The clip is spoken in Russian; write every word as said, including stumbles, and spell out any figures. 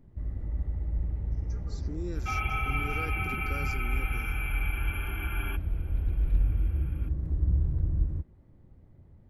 СМЕРШ, умирать приказа не было.